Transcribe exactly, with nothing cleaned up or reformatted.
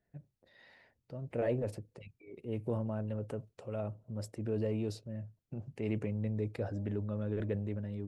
तो हम ट्राई कर सकते हैं कि एक वो हमारे मतलब थोड़ा मस्ती भी हो जाएगी उसमें तेरी पेंटिंग देख के हंस भी लूंगा मैं अगर गंदी बनाई